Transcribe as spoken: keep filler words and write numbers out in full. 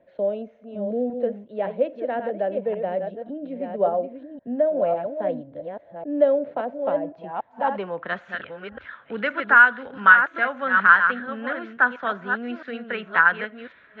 multas e a retirada da liberdade individual não é a saída, não faz parte da democracia. O deputado Marcel Van Hatten não está sozinho em sua empreitada